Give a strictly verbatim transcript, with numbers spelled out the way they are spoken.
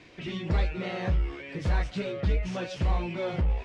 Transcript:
Be right now, cause I can't get much longer.